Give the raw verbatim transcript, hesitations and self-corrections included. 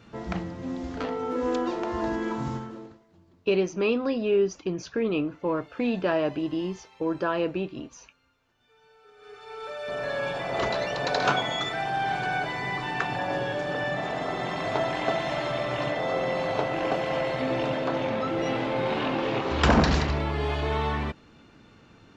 It is mainly used in screening for pre-diabetes or diabetes.